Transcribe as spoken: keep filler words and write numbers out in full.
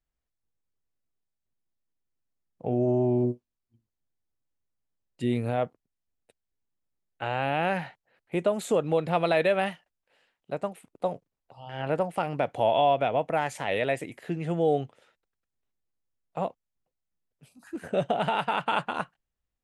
โอ้จริงครับอ่าพี่ต้องสวดมนต์ทำอะไรได้วยไหมแล้วต้องต้องอ่าแล้วต้องฟังแบบผอแบบว่าปราศัยอะไรสักอีกครึ่งชั่วโมงเอ้า